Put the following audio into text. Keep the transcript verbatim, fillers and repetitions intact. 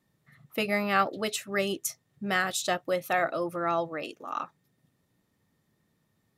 figuring out which rate matched up with our overall rate law.